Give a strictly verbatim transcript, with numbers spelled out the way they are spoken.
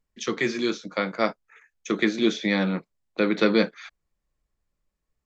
Çok eziliyorsun kanka. Çok eziliyorsun yani. Tabii tabii.